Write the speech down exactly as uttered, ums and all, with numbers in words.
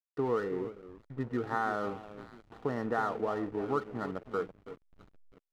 story did you have planned out while you were working on the first?